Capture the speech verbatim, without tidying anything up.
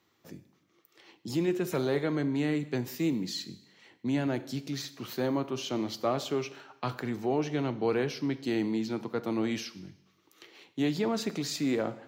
Γίνεται, θα λέγαμε, μια υπενθύμηση, μια ανακύκληση του θέματος της Αναστάσεως ακριβώς για να μπορέσουμε και εμείς να το κατανοήσουμε. Η Αγία μας Εκκλησία